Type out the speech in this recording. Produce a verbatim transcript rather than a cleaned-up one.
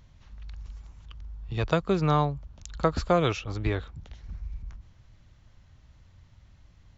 Я так и знал, как скажешь, Сбер.